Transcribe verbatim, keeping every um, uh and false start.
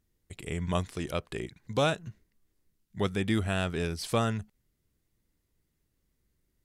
like a monthly update. But what they do have is fun.